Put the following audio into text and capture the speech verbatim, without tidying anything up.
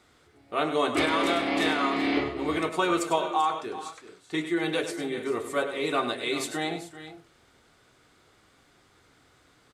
But I'm going down, up, down, and we're going to play what's called octaves. Take your index finger, go to fret eight on the A string,